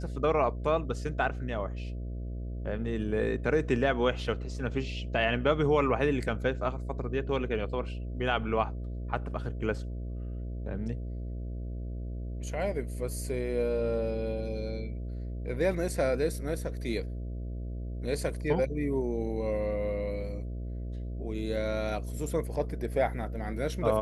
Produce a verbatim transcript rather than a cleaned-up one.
في دوري الابطال بس انت عارف ان هي وحش. فاهمني، ال- طريقه اللعب وحشه، وتحس ان مفيش بتاع. يعني مبابي هو الوحيد اللي كان فايق في اخر فتره ديت، هو اللي كان يعتبر بيلعب لوحده حتى في اخر كلاسيكو. فاهمني. مش عارف بس آه، الريال ناقصها ناقص- ناقصها كتير، ناقصها كتير هو قوي و وخصوصا في خط الدفاع احنا ما عندناش مدافعين. اه